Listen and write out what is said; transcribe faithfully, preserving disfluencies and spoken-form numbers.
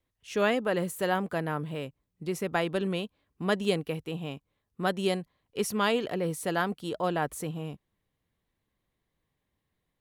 शुऐब अलैहिस्सलाम का नाम है जिसे बाइबल में मदयन कहते हैं मदयन इस्माईल अलैहिस्सलाम की औलाद से हैं।